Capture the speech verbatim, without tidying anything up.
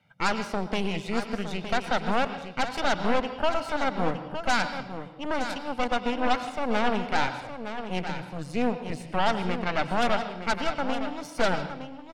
Alisson tem registro de caçador, atirador e colecionador, craque, e mantinha um verdadeiro arsenal em casa. Entre fuzil, pistola e metralhadora, havia também munição.